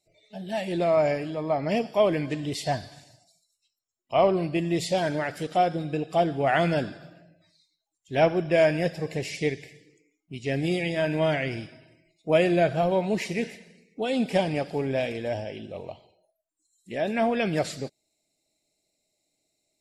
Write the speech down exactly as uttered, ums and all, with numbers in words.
لا إله إلا الله ما هي بقول باللسان، قول باللسان واعتقاد بالقلب وعمل، لا بد أن يترك الشرك بجميع أنواعه، وإلا فهو مشرك وإن كان يقول لا إله إلا الله، لأنه لم يصدق.